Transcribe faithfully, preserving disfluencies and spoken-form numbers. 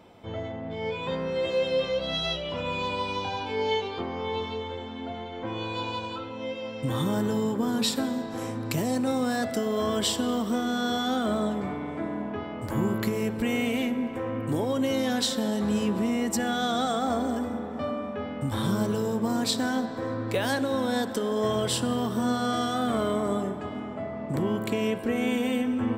ভালোবাসা কেন এত অসহায়, বুকে প্রেম মনে আশা নিভে যায়। ভালোবাসা কেন এত অসহায়, বুকে প্রেম